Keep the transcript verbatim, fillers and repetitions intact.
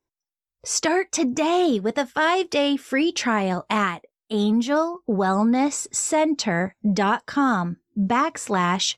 Start today with a five-day free trial at angelwellnesscenter.com backslash